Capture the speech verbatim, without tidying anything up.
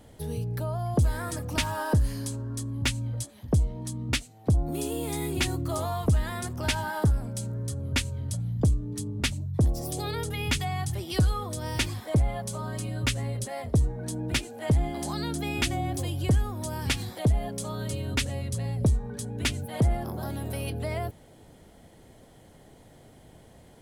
We go round the clock. Me and you go round the clock. I just wanna be there for you. I'll be there for you, baby. Be there. I wanna be there for you. I'll be there for you, baby. Be there. I wanna be there.